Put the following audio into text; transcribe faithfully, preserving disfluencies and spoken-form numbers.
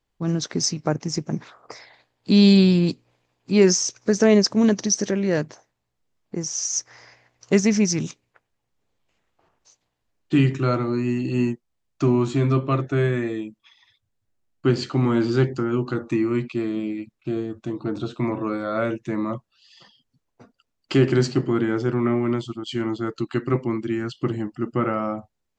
buenos que sí participan. Y, y es, pues también es como una triste realidad. Es, es difícil. Sí, claro, y, y tú siendo parte de, pues como de ese sector educativo y que, que te encuentras como rodeada del tema, ¿qué crees que podría ser una buena solución? O sea, ¿tú qué propondrías, por ejemplo, para